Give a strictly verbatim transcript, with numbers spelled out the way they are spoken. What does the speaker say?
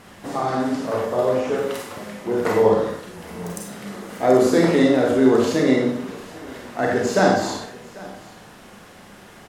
Times of fellowship with the Lord. I was thinking as we were singing, I could sense